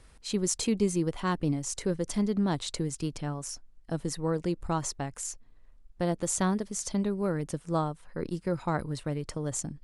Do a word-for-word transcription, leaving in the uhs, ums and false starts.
She was too dizzy with happiness to have attended much to his details of his worldly prospects, but at the sound of his tender words of love her eager heart was ready to listen.